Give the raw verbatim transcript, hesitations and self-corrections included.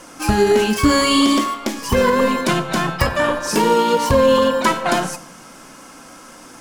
ふいふいすいパタパタすいすいパタ